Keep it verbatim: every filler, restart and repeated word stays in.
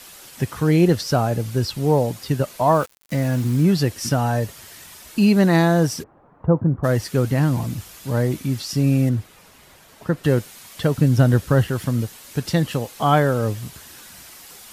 the creative side of this world to the art and music side, even as token price go down, right? You've seen crypto tokens under pressure from the potential ire of